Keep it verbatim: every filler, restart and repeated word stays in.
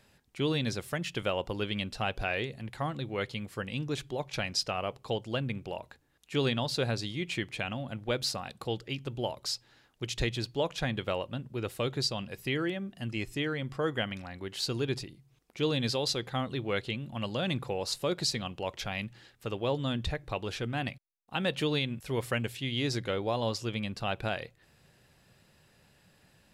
Julian is a French developer living in Taipei and currently working for an English blockchain startup called Lending Block. Julian also has a YouTube channel and website called Eat the Blocks, which teaches blockchain development with a focus on Ethereum and the Ethereum programming language Solidity. Julian is also currently working on a learning course focusing on blockchain for the well-known tech publisher Manning. I met Julian through a friend a few years ago while I was living in Taipei.